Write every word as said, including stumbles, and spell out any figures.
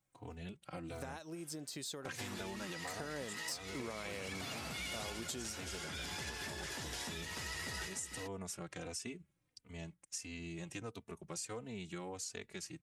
con él hablar. That leads into sort of agenda una llamada current Ryan, uh, which is... Esto no se va a quedar así. Si entiendo tu preocupación y yo sé que si